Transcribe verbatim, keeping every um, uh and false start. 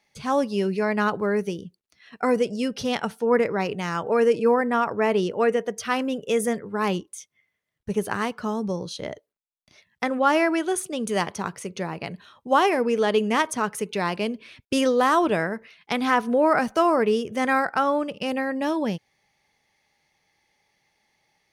tell you you're not worthy, or that you can't afford it right now, or that you're not ready, or that the timing isn't right, because I call bullshit. And why are we listening to that toxic dragon? Why are we letting that toxic dragon be louder and have more authority than our own inner knowing?